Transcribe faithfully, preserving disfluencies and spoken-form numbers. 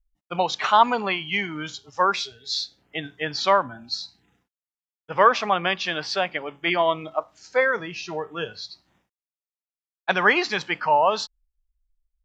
the most commonly used verses in, in sermons, the verse I'm going to mention in a second would be on a fairly short list. And the reason is because